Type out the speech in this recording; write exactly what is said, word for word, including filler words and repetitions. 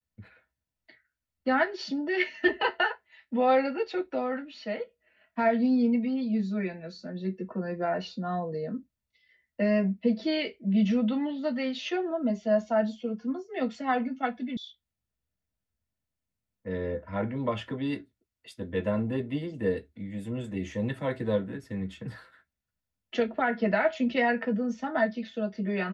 Yani, şimdi bu arada çok doğru bir şey. Her gün yeni bir yüze uyanıyorsun. Öncelikle konuya bir aşina olayım. Eee, peki vücudumuz da değişiyor mu? Mesela sadece suratımız mı yoksa her gün farklı bir Eee, her gün başka bir, işte, bedende değil de yüzümüz değişiyor. Ne fark ederdi senin için? Çok fark eder çünkü eğer kadınsam erkek suratıyla